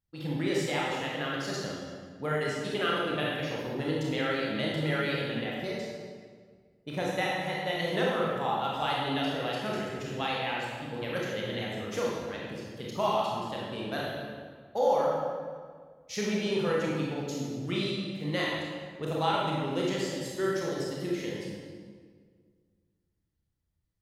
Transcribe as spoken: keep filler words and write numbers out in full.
We can reestablish an economic system where it is economically beneficial for women to marry and men to marry and then have kids, because that, that has never applied in industrialized countries, which is why as people get richer, they tend to have fewer children, right? Because kids cost instead of being beneficial. Or should we be encouraging people to reconnect with a lot of the religious and spiritual institutions